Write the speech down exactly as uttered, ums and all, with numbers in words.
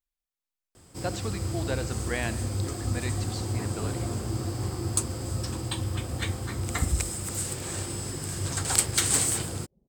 That's really cool that as a brand, you're committed to sustainability.